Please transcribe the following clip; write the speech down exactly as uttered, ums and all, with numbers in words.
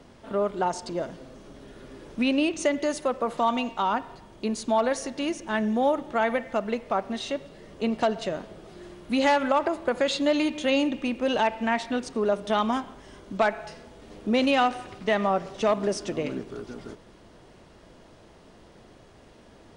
crore last year. We need centers for performing art in smaller cities and more private-public partnership in culture. We have a lot of professionally trained people at National School of Drama, but many of them are jobless today.